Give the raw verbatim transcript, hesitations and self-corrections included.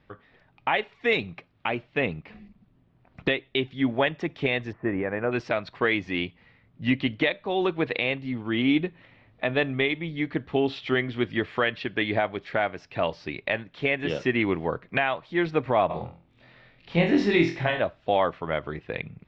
I think, I think that if you went to Kansas City, and I know this sounds crazy, you could get Golic with Andy Reid, and then maybe you could pull strings with your friendship that you have with Travis Kelce, and Kansas yeah. City would work. Now, here's the problem. Kansas City's kind of far from everything.